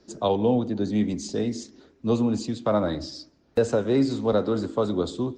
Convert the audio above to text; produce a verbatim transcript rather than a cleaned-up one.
ao longo de dois mil e vinte e seis nos municípios paranaenses. Dessa vez, os moradores de Foz do Iguaçu